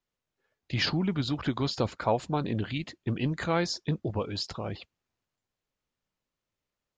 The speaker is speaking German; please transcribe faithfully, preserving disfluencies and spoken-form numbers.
Die Schule besuchte Gustav Kauffmann in Ried im Innkreis in Oberösterreich.